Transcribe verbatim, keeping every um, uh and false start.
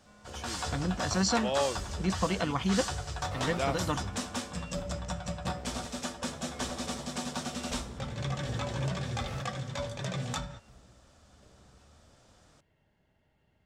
ان انت اساسا دي الطريقه الوحيده اللي انت تقدر